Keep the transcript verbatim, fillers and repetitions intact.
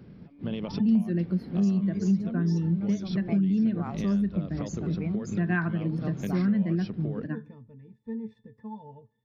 L'isola è costruita principalmente da colline rocciose coperte, da rara vegetazione della tundra.